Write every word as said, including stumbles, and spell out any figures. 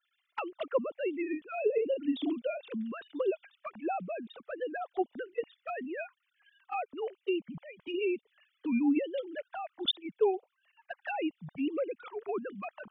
Ang pagkamatay ni Rizal ay nagresulta sa mas malakas paglaban sa pananakop ng Espanya. At noong eighteen ninety-eight, tuluyan lang natapos ito. At kahit di man nagkaroon ng batang